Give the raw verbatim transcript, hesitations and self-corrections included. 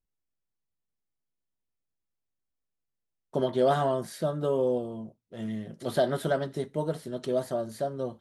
Como que vas avanzando, eh, o sea, no solamente es póker, sino que vas avanzando